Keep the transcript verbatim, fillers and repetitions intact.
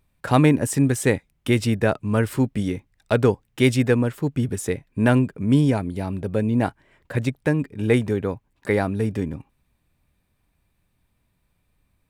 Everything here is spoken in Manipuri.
ꯈꯥꯃꯦꯟ ꯑꯁꯤꯟꯕꯁꯦ ꯀꯦꯖꯤꯗ ꯃꯔꯐꯨ ꯄꯤꯌꯦ ꯑꯗꯣ ꯀꯦꯖꯤꯗ ꯃꯔꯐꯨ ꯄꯤꯕꯁꯦ ꯅꯪ ꯃꯤ ꯌꯥꯝ ꯌꯥꯝꯗꯕꯅꯤꯅ ꯈꯖꯤꯛꯇꯪ ꯂꯩꯗꯣꯏꯔꯣ ꯀꯌꯥꯝ ꯂꯩꯗꯣꯏꯅꯣ꯫